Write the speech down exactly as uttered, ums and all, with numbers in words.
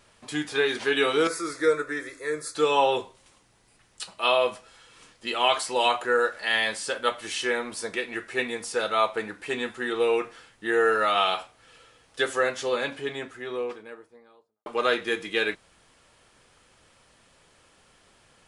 To today's video, this is going to be the install of the aux locker and setting up your shims and getting your pinion set up and your pinion preload, your uh, differential and pinion preload and everything else. What I did to get it